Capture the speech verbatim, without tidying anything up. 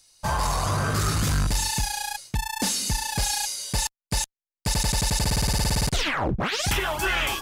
Kill me!